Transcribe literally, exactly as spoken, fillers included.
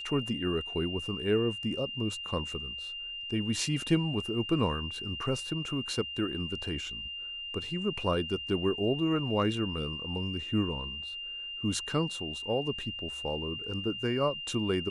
toward the Iroquois with an air of the utmost confidence. They received him with open arms and pressed him to accept their invitation, but he replied that there were older and wiser men among the Hurons, whose counsels all the people followed, and that they ought to lay the